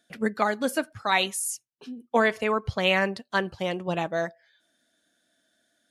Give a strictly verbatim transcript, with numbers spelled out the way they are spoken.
regardless of price or if they were planned, unplanned, whatever,